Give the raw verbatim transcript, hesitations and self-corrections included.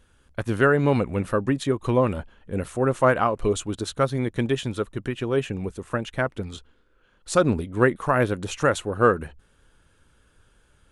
At the very moment when Fabrizio Colonna, in a fortified outpost, was discussing the conditions of capitulation with the French captains, suddenly great cries of distress were heard.